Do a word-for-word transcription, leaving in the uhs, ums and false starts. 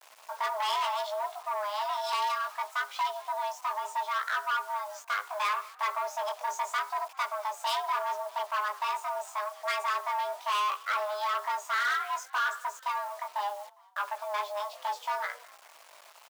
Eu também ali junto com ele, e aí ela fica de saco cheio de tudo isso, talvez seja a válvula de escape dela pra conseguir processar tudo que tá acontecendo, e ao mesmo tempo ela tem essa missão, mas ela também quer ali alcançar respostas que ela nunca teve a oportunidade nem de questionar.